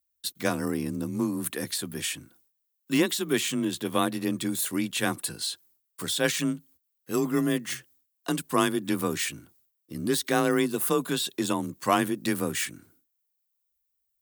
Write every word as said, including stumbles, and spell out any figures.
gallery in the Moved exhibition. The exhibition is divided into three chapters: procession, pilgrimage, and private devotion. In this gallery, the focus is on private devotion.